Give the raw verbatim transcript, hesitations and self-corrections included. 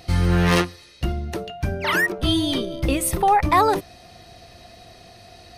E is for elephant.